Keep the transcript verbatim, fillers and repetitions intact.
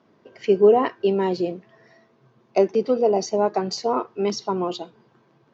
Figura "Imagine", el títol de la seva cançó més famosa.